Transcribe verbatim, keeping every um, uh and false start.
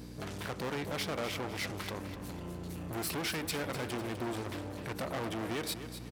который ошарашил Вашингтон. Вы слушаете радио «Медуза». Это аудиоверсия